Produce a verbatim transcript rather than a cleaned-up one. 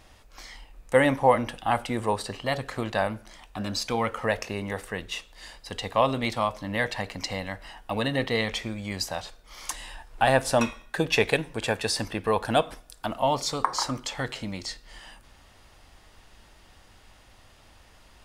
Very important, after you've roasted, let it cool down and then store it correctly in your fridge. So take all the meat off in an airtight container and within a day or two use that. I have some cooked chicken, which I've just simply broken up, and also some turkey meat.